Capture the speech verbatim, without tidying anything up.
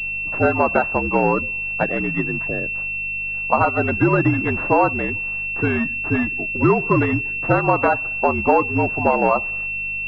turn my back on God at any given chance. I have an ability inside me to, to willfully turn my back on God's will for my life